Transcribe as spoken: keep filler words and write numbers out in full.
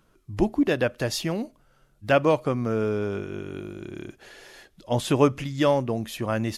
beaucoup d'adaptations, d'abord comme euh, en se repliant donc sur un